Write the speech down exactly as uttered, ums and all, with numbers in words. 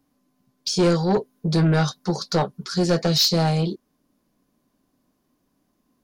Pierrot demeure pourtant très attaché à elle.